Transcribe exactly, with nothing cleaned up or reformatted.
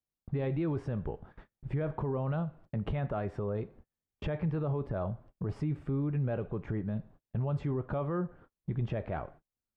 The idea was simple. If you have corona and can't isolate, check into the hotel, receive food and medical treatment, and once you recover, you can check out.